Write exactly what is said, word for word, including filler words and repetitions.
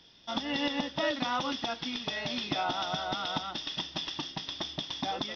el rabo entre así veía.